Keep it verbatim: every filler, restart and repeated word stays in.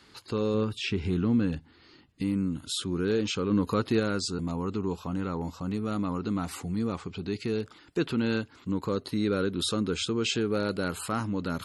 تا چهلم این سوره انشاءالله نکاتی از موارد روحانی، روانخوانی و موارد مفهومی و ابتدایی که بتونه نکاتی برای دوستان داشته باشه و در فهم و در